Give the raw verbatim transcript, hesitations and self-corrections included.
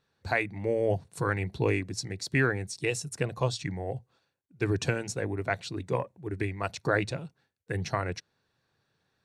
paid more for an employee with some experience, yes, it's going to cost you more. The returns they would have actually got would have been much greater than trying to